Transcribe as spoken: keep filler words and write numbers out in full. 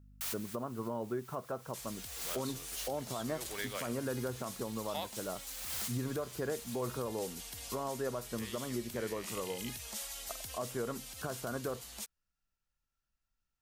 zaman Ronaldo'yu kat kat katlamış. on tane İspanya La Liga şampiyonluğu var mesela. yirmi dört kere gol kralı olmuş. Ronaldo'ya baktığımız zaman yedi kere gol kralı olmuş. Atıyorum kaç tane? dört